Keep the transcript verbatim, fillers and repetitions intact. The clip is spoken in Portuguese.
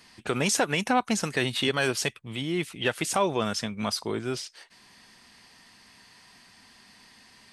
Que eu nem, sa- nem tava pensando que a gente ia, mas eu sempre vi e já fui salvando, assim, algumas coisas.